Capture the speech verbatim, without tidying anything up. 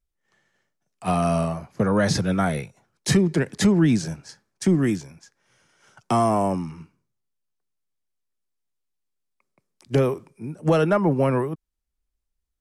uh, for the rest of the night. Two, th- two reasons. Two reasons. Um, the well, the number one